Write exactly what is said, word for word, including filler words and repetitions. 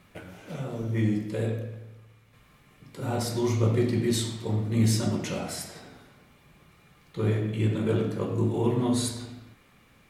Vidite, ta služba biti biskupom nije samo čast. To je jedna velika odgovornost